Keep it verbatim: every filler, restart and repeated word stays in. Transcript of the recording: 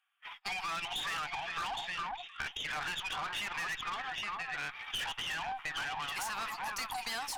On va annoncer un grand plan qui va résoudre un tiers des écoles euh, sur dix ans. Et malheureusement, et ça va vous coûter combien ce